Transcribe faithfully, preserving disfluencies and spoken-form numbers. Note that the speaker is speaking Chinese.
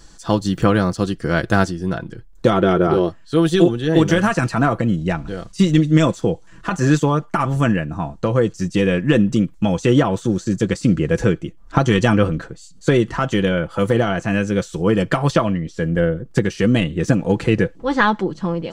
超级漂亮、超级可爱，但他其实是男的。对啊，对啊，对啊。对啊，所以我们其实我们今天我觉得他想强调跟你一样，对啊，其实没有错。他只是说，大部分人哈都会直接的认定某些要素是这个性别的特点，他觉得这样就很可惜，所以他觉得何妃料来参加这个所谓的高校女神的这个选美也是很 OK 的。我想要补充一点，